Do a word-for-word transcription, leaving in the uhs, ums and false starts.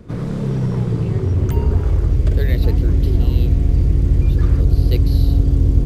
thirty-nine, thirteen, six,